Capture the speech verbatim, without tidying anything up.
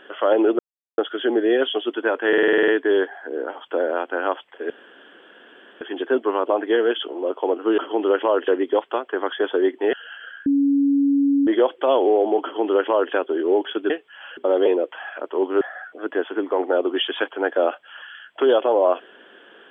fra en utländska sommelier som suttit att det haft att det haft det finns ett tillbord för Atlantic Airways och man kommer till kunder klar till vecka åtta till faktiskt vecka nio vecka åtta och många kunder klar till att ju också det man vet att att och för det så tillgång när du visste sätta några tror jag att han var